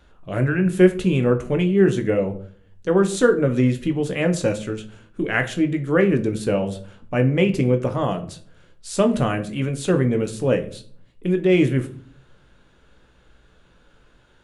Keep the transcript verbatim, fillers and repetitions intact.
one hundred fifteen or twenty years ago, there were certain of these people's ancestors who actually degraded themselves by mating with the Hans, sometimes even serving them as slaves. In the days before